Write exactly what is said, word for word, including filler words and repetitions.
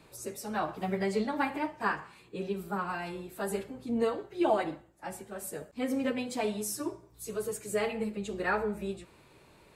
excepcional, que na verdade ele não vai tratar, ele vai fazer com que não piore a situação. Resumidamente é isso. Se vocês quiserem, de repente eu gravo um vídeo